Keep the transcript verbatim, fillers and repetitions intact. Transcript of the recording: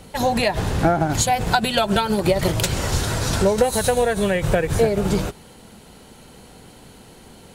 हो गया हाँ। शायद अभी लॉकडाउन हो गया करके। लॉकडाउन खत्म हो रहा है सुना एक तारीख से।